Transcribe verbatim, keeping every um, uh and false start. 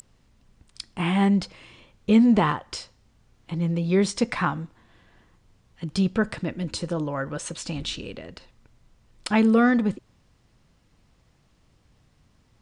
And in that, and in the years to come, a deeper commitment to the Lord was substantiated. I learned with